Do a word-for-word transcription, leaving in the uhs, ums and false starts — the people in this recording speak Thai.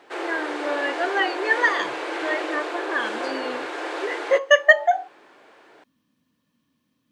ยังเลยก็เลยเนี่ยแหละเลยทักมาหามี